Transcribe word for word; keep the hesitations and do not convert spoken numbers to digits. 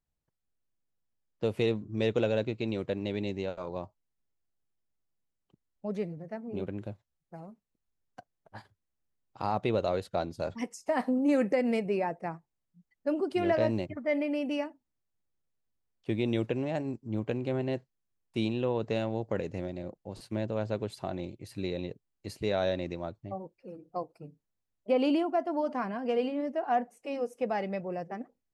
तो फिर मेरे को लग रहा है क्योंकि न्यूटन ने भी नहीं दिया होगा। मुझे नहीं पता भाई। न्यूटन का। बताओ। आप ही बताओ इसका आंसर। अच्छा, न्यूटन ने दिया था। तुमको क्यों लगा न्यूटन कि ने। न्यूटन ने नहीं दिया? क्योंकि न्यूटन में यार, न्यूटन के मैंने तीन लो होते हैं वो पढ़े थे मैंने, उसमें तो ऐसा कुछ था नहीं, इसलिए नहीं- इसलिए आया नहीं दिमाग में। Okay okay. गैलीलियो का तो वो था ना, गैलीलियो ने तो अर्थ के उसके बारे में बोला था ना।